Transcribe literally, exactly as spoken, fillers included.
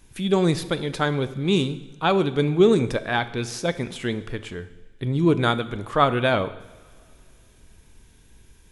If you'd only spent your time with me, I would have been willing to act as second string pitcher, and you would not have been crowded out.